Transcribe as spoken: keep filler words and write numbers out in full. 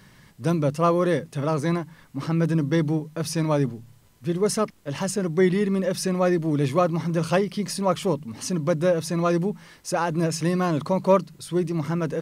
دنبا تراوري تفرغزينا محمد نبيبو اف سين واديبو في الوسط الحسن بيلير من اف سين واديبو لجواد محمد الخي كينغسون واكشوط محسن بدا اف سين واديبو ساعدنا سليمان الكونكورد سويدي محمد